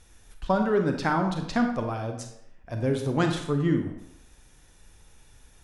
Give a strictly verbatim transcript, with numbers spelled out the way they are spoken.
Plunder in the town to tempt the lads, and there's the wench for you.